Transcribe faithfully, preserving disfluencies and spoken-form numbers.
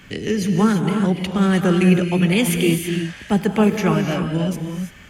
As one helped by the lead of an esky, but the boat driver was